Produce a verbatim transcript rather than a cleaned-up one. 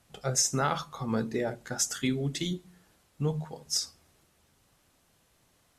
und als Nachkomme der Gastriothi nur kurz.